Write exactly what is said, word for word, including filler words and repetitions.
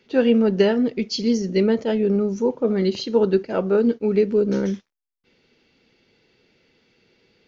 La poterie moderne utilise des matériaux nouveaux comme les fibres de carbone ou l'ébonol.